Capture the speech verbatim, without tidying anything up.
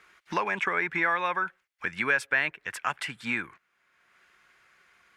Low intro A P R lover? With U S Bank, it's up to you.